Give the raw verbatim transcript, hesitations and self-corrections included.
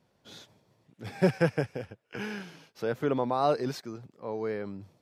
Så jeg føler mig meget elsket, og øh,